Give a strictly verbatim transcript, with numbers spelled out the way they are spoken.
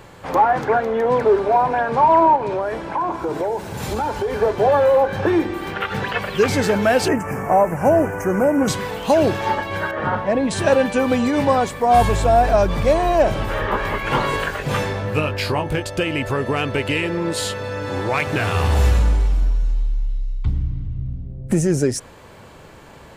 I bring you the one and only possible message of world peace. This is a message of hope, tremendous hope. And he said unto me, you must prophesy again. The Trumpet Daily program begins right now. This is a